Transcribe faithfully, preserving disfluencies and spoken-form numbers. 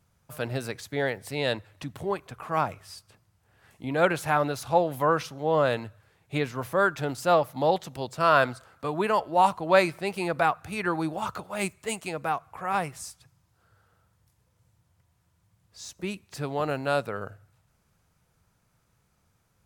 and his experience in to point to Christ. You notice how in this whole verse one, he has referred to himself multiple times, but we don't walk away thinking about Peter. We walk away thinking about Christ. Speak to one another